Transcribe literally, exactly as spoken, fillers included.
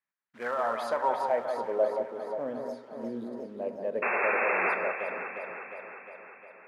There are several types of electrical currents used in magnetic particle inspection.